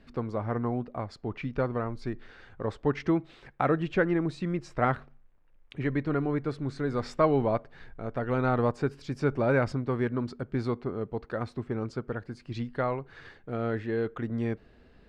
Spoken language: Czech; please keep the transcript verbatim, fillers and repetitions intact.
v tom zahrnout a spočítat v rámci rozpočtu. A rodiče ani nemusí mít strach, že by tu nemovitost museli zastavovat takhle na dvacet třicet let. Já jsem to v jednom z epizod podcastu Finance prakticky říkal, že klidně